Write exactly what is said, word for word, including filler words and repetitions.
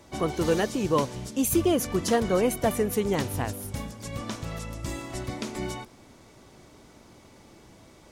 con tu donativo y sigue escuchando estas enseñanzas.